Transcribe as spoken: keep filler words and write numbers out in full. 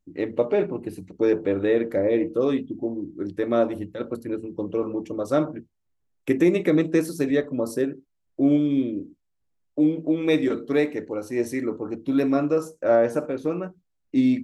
en papel, porque se te puede perder, caer y todo, y tú con el tema digital pues tienes un control mucho más amplio. Que técnicamente eso sería como hacer un, un, un medio trueque, por así decirlo, porque tú le mandas a esa persona y